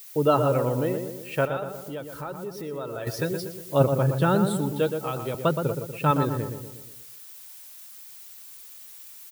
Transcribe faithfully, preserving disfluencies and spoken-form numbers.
उदाहरणों में शराब या खाद्य सेवा लाइसेंस और पहचान सूचक आज्ञापत्र शामिल हैं।